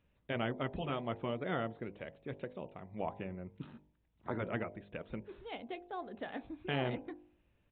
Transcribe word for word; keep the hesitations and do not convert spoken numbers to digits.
And I, I pulled out my phone. I was like, all right, I'm just going to text. Yeah, I text all the time. Walk in, and I got I got these steps. And yeah, I text all the time. And